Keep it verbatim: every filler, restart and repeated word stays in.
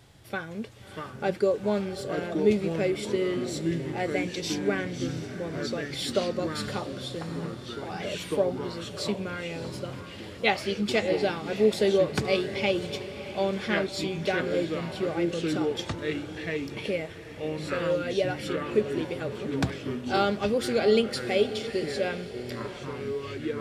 found. I've got ones, uh, movie posters, uh, then just random ones like Starbucks cups and uh, frogs and Super Mario and stuff. Yeah, so you can check those out. I've also got a page on how to download them to your iPod Touch here. So uh, yeah, that should hopefully be helpful. Um, I've also got a links page that's um,